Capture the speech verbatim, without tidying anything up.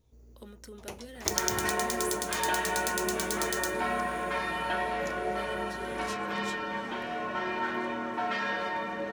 Omutumba gw'erangi ya kinyaatsi.